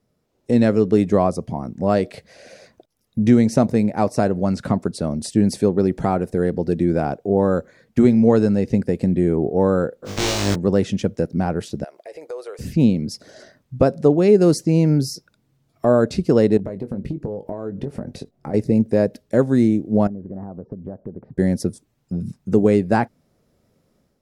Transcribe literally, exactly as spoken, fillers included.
inevitably draws upon, like doing something outside of one's comfort zone. Students feel really proud if they're able to do that, or doing more than they think they can do, or a relationship that matters to them. I think those are themes, but the way those themes are articulated by different people are different. I think that everyone is going to have a subjective experience of the way that